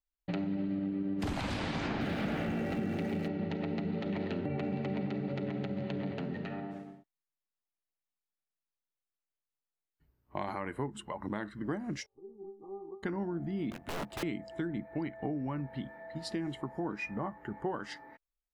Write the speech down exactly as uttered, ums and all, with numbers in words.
Uh, howdy folks, welcome back to the garage. Looking over the P K thirty point oh one P. P stands for Porsche, Doctor Porsche.